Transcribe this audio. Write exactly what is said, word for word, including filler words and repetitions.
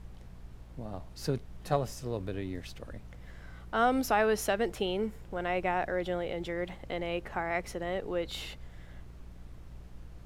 Wow. So tell us a little bit of your story. Um, so I was seventeen when I got originally injured in a car accident, which